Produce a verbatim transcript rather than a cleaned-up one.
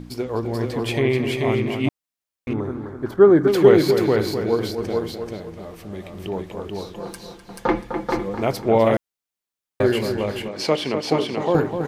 that are going to change unevenly. It's really the twist, the twist, the worst, the worst thing uh, for making door parts. So, and that's why selection is such an important part.